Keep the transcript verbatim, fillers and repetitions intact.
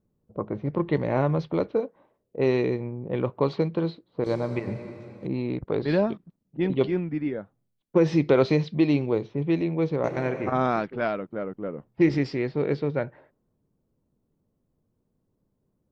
Porque si es porque me da más plata, en, en los call centers se ganan bien. Y pues yo, Mirá, ¿quién, yo- quién diría? pues sí, pero si es bilingüe, si es bilingüe se va a ganar bien. Ah, claro, claro, claro. Sí, sí, sí, eso, eso dan.